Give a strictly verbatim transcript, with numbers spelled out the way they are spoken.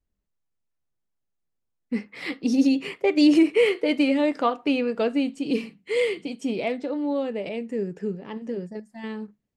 Ý, thế thì thế thì hơi khó tìm, có gì chị chị chỉ em chỗ mua để em thử thử ăn thử xem sao.